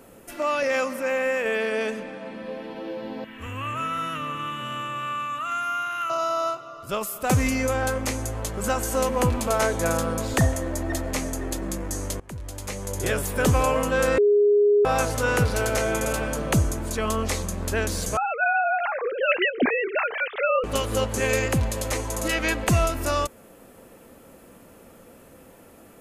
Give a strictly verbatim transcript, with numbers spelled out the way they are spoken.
Swoje łzy. Zostawiłem za sobą bagaż. Jestem wolny. Ważne, że wciąż też to co ty. Nie wiem po co.